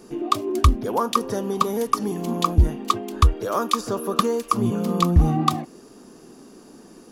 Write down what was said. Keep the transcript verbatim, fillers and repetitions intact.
They want to terminate me, oh yeah. They want to suffocate me, oh yeah.